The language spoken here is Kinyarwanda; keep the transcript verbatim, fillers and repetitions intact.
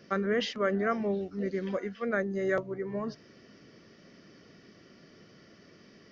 abantu benshi banyura mu mirimo ivunanye ya buri munsi